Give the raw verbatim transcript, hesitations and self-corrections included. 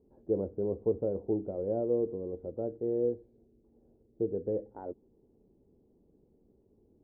¿Qué más? Tenemos fuerza del Hulk cabreado, todos los ataques, C T P al...